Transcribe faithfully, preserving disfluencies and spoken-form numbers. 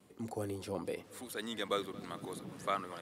mkoani Njombe. Fursa nyingi ambazo tunakosa, mfano